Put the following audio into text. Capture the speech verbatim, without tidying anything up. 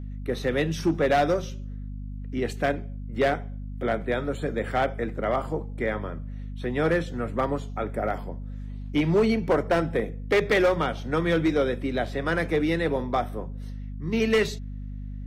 que se ven superados y están ya planteándose dejar el trabajo que aman. Señores, nos vamos al carajo. Y muy importante, Pepe Lomas, no me olvido de ti, la semana que viene bombazo. Miles